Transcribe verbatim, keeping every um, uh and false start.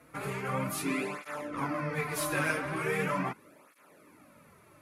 I'ma make it stop, put it on my